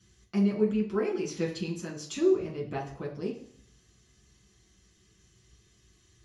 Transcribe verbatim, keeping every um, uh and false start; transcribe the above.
And it would be Braley's fifteen cents too, ended Beth quickly.